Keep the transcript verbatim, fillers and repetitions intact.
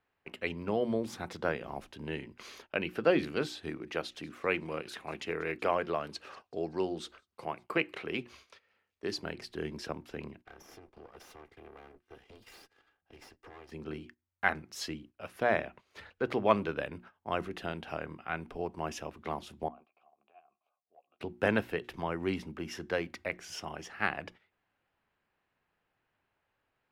a normal Saturday afternoon. Only for those of us who adjust to frameworks, criteria, guidelines or rules quite quickly, this makes doing something as simple as cycling around the heath a surprisingly antsy affair. Little wonder then I've returned home and poured myself a glass of wine to calm down. What little benefit my reasonably sedate exercise had